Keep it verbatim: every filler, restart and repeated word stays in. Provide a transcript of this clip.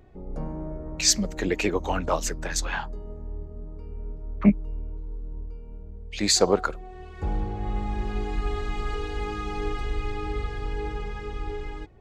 किस्मत के लिखे को कौन डाल सकता है जोया? तुम प्लीज सब्र करो।